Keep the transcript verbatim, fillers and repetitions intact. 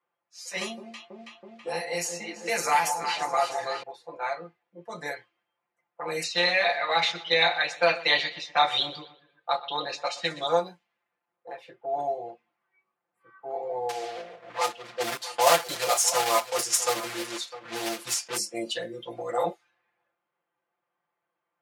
sem, né, esse desastre chamado Jair Bolsonaro no poder. Então, esse é, eu acho que é a estratégia que está vindo à tona esta semana. Né, ficou, ficou uma dúvida muito forte em relação à posição do ministro, do vice-presidente Hamilton Mourão.